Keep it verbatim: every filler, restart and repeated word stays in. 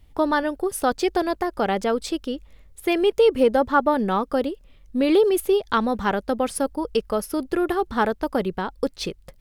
ଲୋକମାନଙ୍କୁ ସଚେତନତା କରାଯାଉଛି କି ସେମିତି ଭେଦଭାବ ନ କରି ମିଳିମିଶି ଆମ ଭାରତବର୍ଷକୁ ଏକ ସୁଦୃଢ଼ ଭାରତ କରିବା ଉଚିତ୍ ।